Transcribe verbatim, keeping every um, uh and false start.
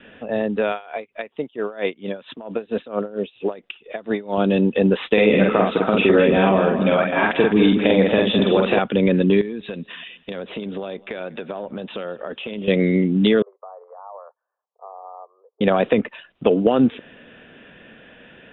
And uh, I, I think you're right. You know, small business owners, like everyone in, in the state and across the country right now, are, you know, actively paying attention to what's happening in the news. And, you know, it seems like uh, developments are, are changing nearly by the hour. Um, you know, I think the one thing